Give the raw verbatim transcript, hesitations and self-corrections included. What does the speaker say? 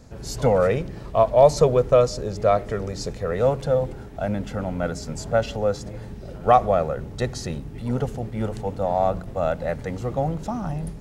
story. Uh, also with us is Doctor Lisa Cariotto, an internal medicine specialist. Rottweiler, Dixie, beautiful, beautiful dog, but and things were going fine.